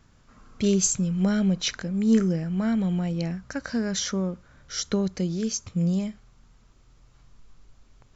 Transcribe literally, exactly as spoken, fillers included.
песни мамочка милая мама моя как хорошо что то есть мне